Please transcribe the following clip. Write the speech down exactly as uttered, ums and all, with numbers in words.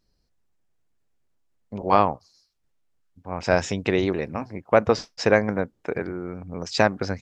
Wow. O sea, es increíble, ¿no? ¿Y cuántos serán el- el- los Champions?